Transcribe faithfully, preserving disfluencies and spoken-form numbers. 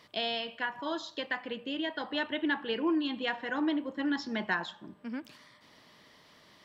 ε, καθώς και τα κριτήρια τα οποία πρέπει να πληρούν οι ενδιαφερόμενοι που θέλουν να συμμετάσχουν. Mm-hmm.